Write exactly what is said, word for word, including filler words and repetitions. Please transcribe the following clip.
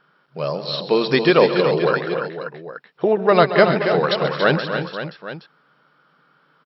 Well, suppose they did all go to work. Who would run our government for us, my friend?